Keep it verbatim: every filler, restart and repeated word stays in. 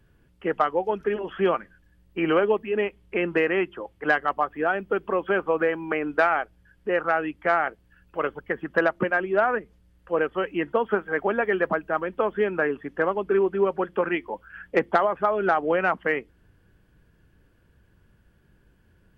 que pagó contribuciones y luego tiene en derecho la capacidad dentro del proceso de enmendar, de erradicar, por eso es que existen las penalidades. Por eso, y entonces recuerda que el Departamento de Hacienda y el sistema contributivo de Puerto Rico está basado en la buena fe.